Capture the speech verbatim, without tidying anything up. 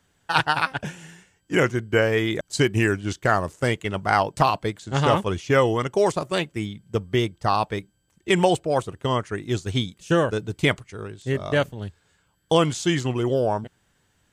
You know, today, sitting here just kind of thinking about topics and uh-huh. stuff for the show. And, of course, I think the, the big topic in most parts of the country is the heat. Sure. The, the temperature is it uh, definitely unseasonably warm.